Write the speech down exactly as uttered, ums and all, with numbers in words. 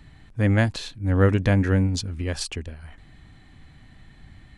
They met in the rhododendrons of yesterday.